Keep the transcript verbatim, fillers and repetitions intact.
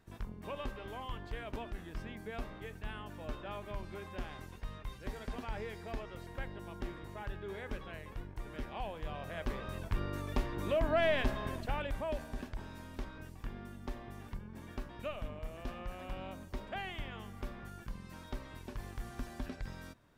Pull up the lawn chair, buckle your seatbelt, and get down for a doggone good time. They're going to come out here and cover the spectrum of music, try to do everything to make all y'all happy. Little Red, Charlie Pope. The